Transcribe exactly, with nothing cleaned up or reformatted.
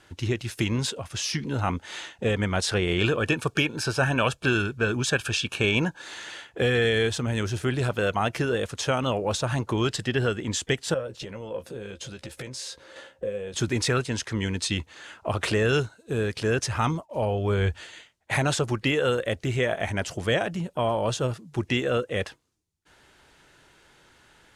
De her, de findes og forsynet ham øh, med materiale, og i den forbindelse, så har han også blevet været udsat for chikane, øh, som han jo selvfølgelig har været meget ked af at få tørnet over, og så har han gået til det, der hedder The Inspector General of, uh, to the Defense, uh, to the Intelligence Community, og har klaget, øh, klaget til ham, og øh, han har så vurderet, at det her, at han er troværdig, og også vurderet, at